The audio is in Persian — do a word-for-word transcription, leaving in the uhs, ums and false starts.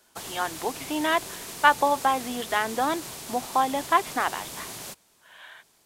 سپاهیان بگزیند و با وزیر دندان مخالفت نورزد.